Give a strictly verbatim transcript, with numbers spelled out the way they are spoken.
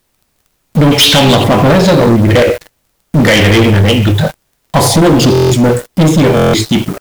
No obstant la feblesa del llibret, gairebé una anècdota, el seu exotisme és irresistible.